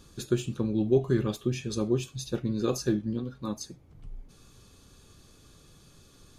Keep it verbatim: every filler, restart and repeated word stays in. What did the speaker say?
источником глубокой и растущей озабоченности Организации Объединенных Наций.